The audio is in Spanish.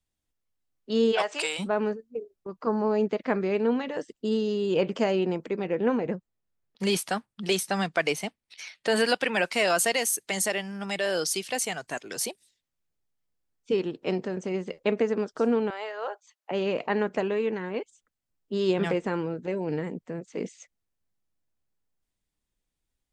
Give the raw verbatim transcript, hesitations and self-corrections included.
Y así Ok. vamos haciendo como intercambio de números y el que adivine primero el número. Listo, listo, me parece. Entonces, lo primero que debo hacer es pensar en un número de dos cifras y anotarlo, ¿sí? Sí, entonces empecemos con uno de dos, eh, anótalo de una vez y No. empezamos de una. Entonces,